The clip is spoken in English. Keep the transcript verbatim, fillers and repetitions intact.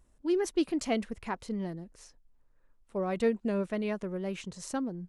We must be content with Captain Lennox, for I don't know of any other relation to summon.